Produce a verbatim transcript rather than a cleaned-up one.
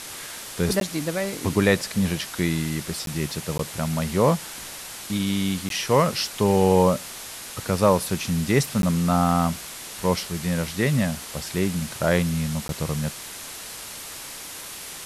То есть Подожди, давай... погулять с книжечкой и посидеть, это вот прям мое. И еще, что оказалось очень действенным на прошлый день рождения, последний, крайний, ну, который мне